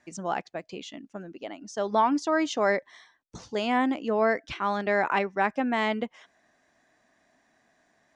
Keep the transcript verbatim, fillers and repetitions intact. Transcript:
reasonable expectation from the beginning. So long story short, plan your calendar. I recommend